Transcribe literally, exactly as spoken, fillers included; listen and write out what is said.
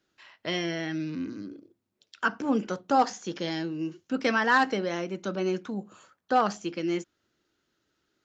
Ehm, appunto tossiche, mhmm, più che malate, beh, hai detto bene tu, tossiche nel